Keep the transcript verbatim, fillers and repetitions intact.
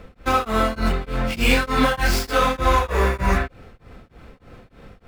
Heal my soul.